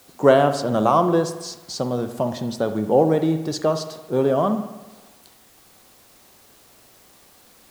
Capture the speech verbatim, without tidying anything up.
graphs and alarm lists, some of the functions that we've already discussed early on.